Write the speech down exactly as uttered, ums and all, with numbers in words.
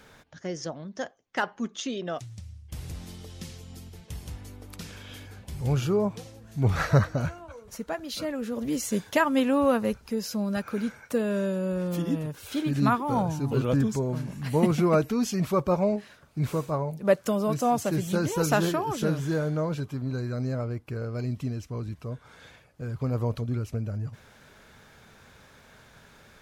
Présente Cappuccino. Bonjour. Bon. C'est pas Michel aujourd'hui, c'est Carmelo avec son acolyte euh, Philippe. Philippe, Philippe Marant. Bonjour à tous. Pour... Bonjour à tous, une fois par an. Une fois par an. Bah, de temps en temps, ça fait du bien, ça, ça, faisait, ça change. Ça faisait un an, j'étais venu l'année dernière avec euh, Valentine Esposito, euh, qu'on avait entendu la semaine dernière.